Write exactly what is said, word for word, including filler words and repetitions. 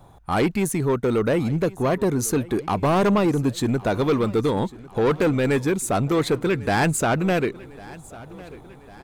ITC ஹோட்டலோட இந்த quarter result அபாரமா இருந்துச்சுன்னு தகவல் வந்ததும் ஹோட்டல் மேனேஜர் சந்தோஷத்துல டான்ஸ் ஆடினாரு.